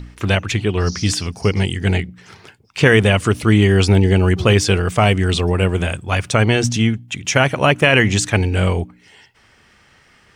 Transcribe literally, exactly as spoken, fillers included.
for that particular piece of equipment, you're going to carry that for three years and then you're going to replace it, or five years or whatever that lifetime is. Do you, do you track it like that, or you just kind of know?